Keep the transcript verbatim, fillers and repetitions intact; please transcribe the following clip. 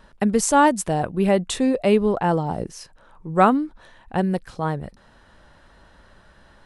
And besides that, we had two able allies, rum and the climate.